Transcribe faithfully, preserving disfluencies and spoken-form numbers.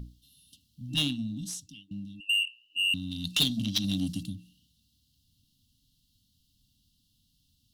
Vengo stando a Cambridge Analytica.